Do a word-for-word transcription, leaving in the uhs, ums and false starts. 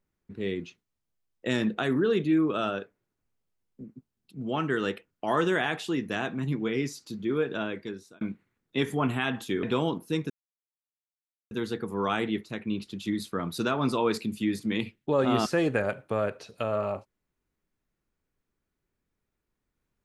page. And I really do uh, wonder, like, are there actually that many ways to do it? Because uh, if one had to, I don't think that there's like a variety of techniques to choose from. So that one's always confused me. Well, you uh, say that, but uh,